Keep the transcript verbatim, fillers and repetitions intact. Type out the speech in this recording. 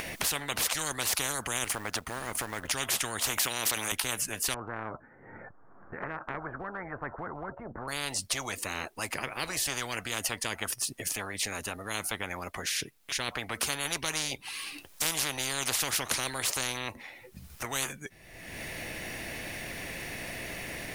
some obscure mascara brand from a from a drugstore takes off and they can't, it sells out. And I, I was wondering, if like, what what do brands do with that? Like, obviously they want to be on TikTok if it's, if they're reaching that demographic and they want to push shopping. But can anybody engineer the social commerce thing the way that